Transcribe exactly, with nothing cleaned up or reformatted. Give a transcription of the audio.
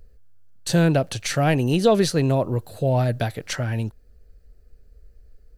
turned up to training. He's obviously not required back at training.